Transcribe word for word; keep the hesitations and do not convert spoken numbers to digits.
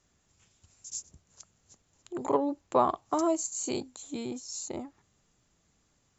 группа аси диси